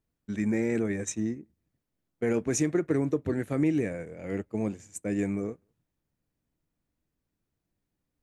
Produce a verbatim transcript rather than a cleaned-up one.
el dinero y así. Pero pues siempre pregunto por mi familia, a ver cómo les está yendo.